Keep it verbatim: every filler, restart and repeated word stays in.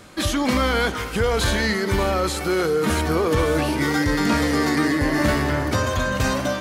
Κι όσοι είμαστε φτωχοί